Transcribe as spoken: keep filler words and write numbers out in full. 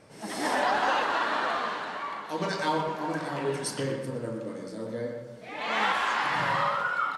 I'm gonna out, I'm gonna out with respect in front of everybody, is that okay?